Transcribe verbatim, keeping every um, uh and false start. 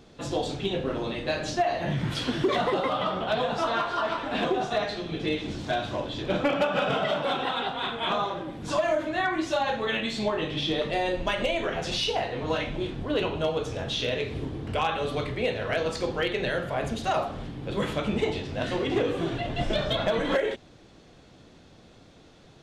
Install some peanut brittle and ate that instead. I hope the statute, the statute of limitations is passed for all this shit. um, so anyway, from there we decide we're gonna do some more ninja shit, and my neighbor has a shed, and we're like, we really don't know what's in that shed. It, God knows what could be in there, right? Let's go break in there and find some stuff, because we're fucking ninjas, and that's what we do. And we break